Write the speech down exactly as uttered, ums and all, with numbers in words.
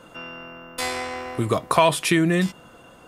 We've got cost tuning,